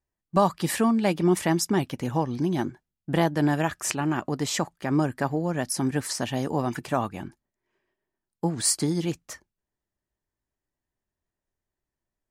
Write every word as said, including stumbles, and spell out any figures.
Bakifrån lägger man främst märke till hållningen, bredden över axlarna och det tjocka mörka håret som rufsar sig ovanför kragen. Ostyrigt.